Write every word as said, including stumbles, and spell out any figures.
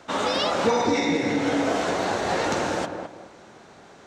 ยกที่